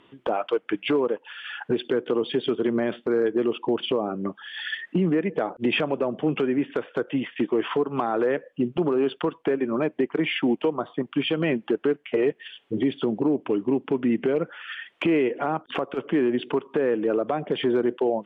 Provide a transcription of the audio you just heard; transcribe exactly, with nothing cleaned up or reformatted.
il dato è peggiore rispetto allo stesso trimestre dello scorso anno. In verità, diciamo da un punto di vista statistico e formale, il numero degli sportelli non è decresciuto, ma semplicemente perché esiste un gruppo, il gruppo BPER, che ha fatto aprire degli sportelli alla Banca Cesare Ponti